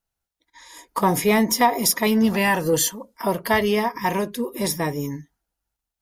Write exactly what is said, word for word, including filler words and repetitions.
Konfiantza eskaini behar duzu, aurkaria harrotu ez dadin.